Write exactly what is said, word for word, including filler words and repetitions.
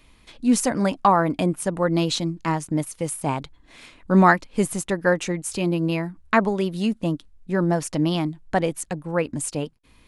"You certainly are an insubordination, as Miss Fisk said," remarked his sister Gertrude, standing near. "I believe you think you're most a man, but it's a great mistake.